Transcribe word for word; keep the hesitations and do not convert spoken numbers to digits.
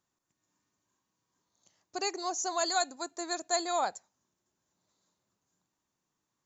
прыгнул самолет будто вертолет